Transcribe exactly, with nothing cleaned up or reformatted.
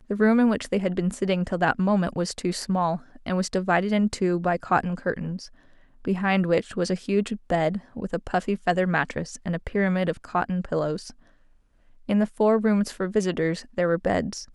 The room in which they had been sitting till that moment was too small, and was divided in two by cotton curtains, behind which was a huge bed with a puffy feather mattress and a pyramid of cotton pillows. In the four rooms for visitors there were beds.